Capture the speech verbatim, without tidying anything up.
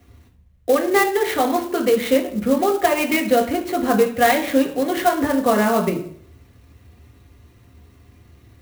অন্যান্য সমস্ত দেশের ভ্রমণকারীদের যথেচ্ছভাবে প্রায়শই অনুসন্ধান করা হবে।